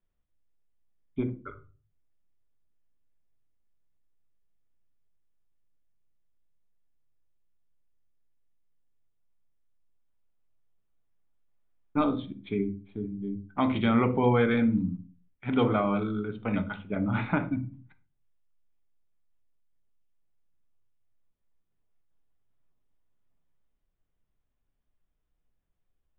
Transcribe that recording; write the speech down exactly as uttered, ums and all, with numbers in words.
Sí. No, sí, sí, sí, sí. Aunque yo no lo puedo ver en, en doblado al español castellano.